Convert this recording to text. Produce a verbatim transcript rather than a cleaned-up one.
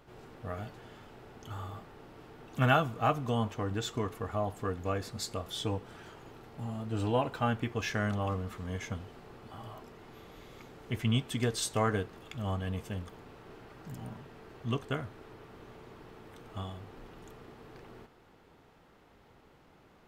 right? Uh, and I've I've gone to our Discord for help, for advice and stuff. So uh, there's a lot of kind people sharing a lot of information. Uh, if you need to get started on anything, uh, look there. Um,